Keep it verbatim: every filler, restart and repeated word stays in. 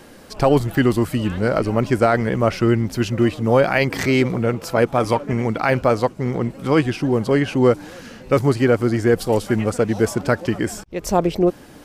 Tausend Philosophien. Ne? Also manche sagen immer schön zwischendurch neu eincremen und dann zwei Paar Socken und ein Paar Socken und solche Schuhe und solche Schuhe. Das muss jeder für sich selbst rausfinden, was da die beste Taktik ist. Jetzt habe ich nur